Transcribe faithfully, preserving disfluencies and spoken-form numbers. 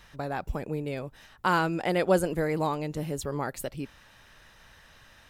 By that point, we knew. Um, and it wasn't very long into his remarks that he...